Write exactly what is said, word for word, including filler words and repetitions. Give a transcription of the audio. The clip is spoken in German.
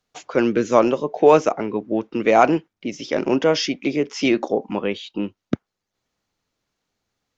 können besondere Kurse angeboten werden, die sich an unterschiedliche Zielgruppen richten.